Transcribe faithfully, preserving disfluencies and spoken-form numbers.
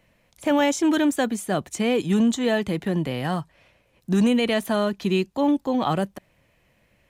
생활 심부름 서비스 업체 윤주열 대표인데요. 눈이 내려서 길이 꽁꽁 얼었다.